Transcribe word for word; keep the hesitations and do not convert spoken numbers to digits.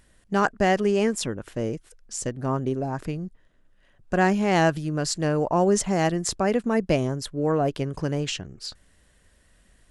"Not badly answered, a faith," said Gondy, laughing. "But I have, you must know, always had, in spite of my bands, warlike inclinations."